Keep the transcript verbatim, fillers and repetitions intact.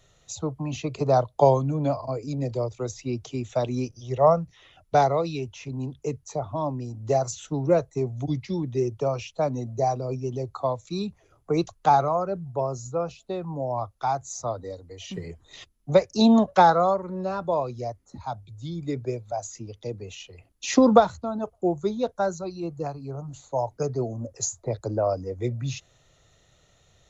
محسوب میشه که در قانون آیین دادرسی کیفری ایران برای چنین اتهامی در صورت وجود داشتن دلایل کافی باید قرار بازداشت موقت صادر بشه و این قرار نباید تبدیل به وثیقه بشه. شوربختانه قوه قضاییه در ایران فاقد اون استقلاله و بیشتر